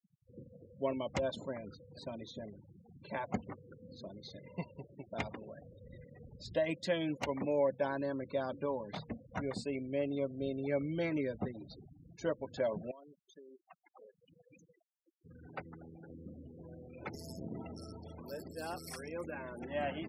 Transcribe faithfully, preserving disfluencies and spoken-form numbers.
one of my best friends, Sonny Simmer, Captain Sonny Simmer, by the way. Stay tuned for more Dynamic Outdoors. You'll see many, many, many of these. Triple tail, one, two, three. Lift up, reel down. Yeah, he's